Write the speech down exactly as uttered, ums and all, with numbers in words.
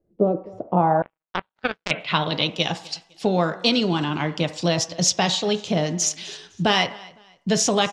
books are a perfect holiday gift for anyone on our gift list, especially kids. But the select